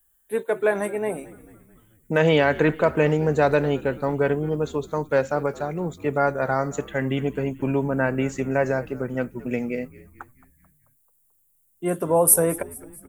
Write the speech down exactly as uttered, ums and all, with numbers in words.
Trip का plan है कि नहीं? नहीं यार, ट्रिप का प्लानिंग मैं ज्यादा नहीं करता हूँ। गर्मी में मैं सोचता हूँ पैसा बचा लूं, उसके बाद आराम से ठंडी में कहीं कुल्लू मनाली शिमला जाके बढ़िया घूम लेंगे। ये तो बहुत सही